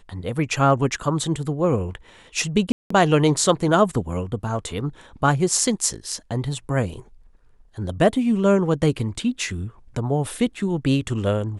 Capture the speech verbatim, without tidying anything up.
and every child which comes into the world should begin by learning something of the world about him by his senses and his brain. And the better you learn what they can teach you, the more fit you will be to learn